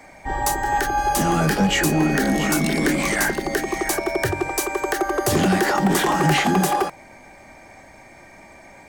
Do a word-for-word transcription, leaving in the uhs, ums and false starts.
Now I bet you're wondering what I'm doing here. Did I come to punish you?